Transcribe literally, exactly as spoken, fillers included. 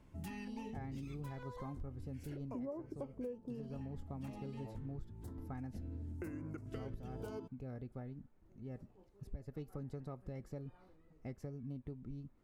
and you have a strong proficiency in Excel. So this is the most common skill which most finance jobs are requiring. Yeah, specific functions of the Excel Excel need to be